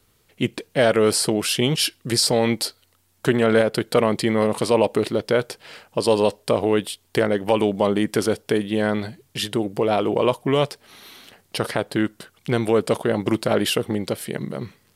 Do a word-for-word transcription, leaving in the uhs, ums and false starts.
Itt erről szó sincs, viszont könnyen lehet, hogy Tarantinónak az alapötletet az az adta, hogy tényleg valóban létezett egy ilyen zsidókból álló alakulat, csak hát ők nem voltak olyan brutálisak, mint a filmben.